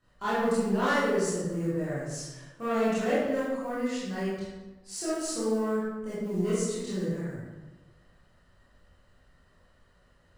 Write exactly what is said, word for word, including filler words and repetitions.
I will do neither, said Leoberis, for I dread no Cornish knight, so sore that me list to deliver her.